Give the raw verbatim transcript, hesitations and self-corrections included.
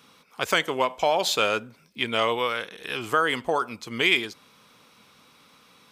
I think of what Paul said, you know, uh, it was very important to me.